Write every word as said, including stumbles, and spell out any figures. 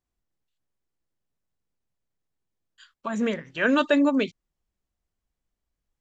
Pues mira, yo no tengo mi